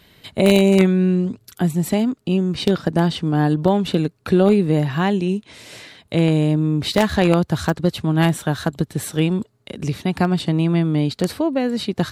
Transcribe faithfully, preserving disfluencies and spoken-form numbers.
אז נסיים עם שיר חדש מהאלבום של קלוי והלי, שתי אחיות, אחת בת שמונה עשרה, אחת בת עשרים, לפני כמה שנים הם השתתפו באיזושהי תחרות,